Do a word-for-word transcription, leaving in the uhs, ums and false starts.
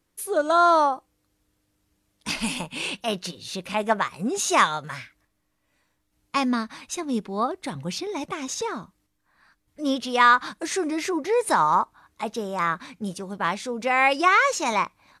死了。哎，只是开个玩笑嘛。艾玛向韦伯转过身来大笑。你只要顺着树枝走，哎，这样你就会把树枝压下来，